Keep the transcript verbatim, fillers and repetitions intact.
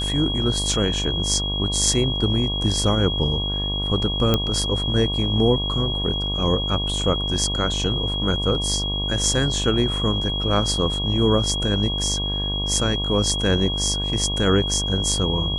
few illustrations which seem to me desirable for the purpose of making more concrete our abstract discussion of methods, essentially from the class of neurasthenics, psychoasthenics, hysterics, and so on.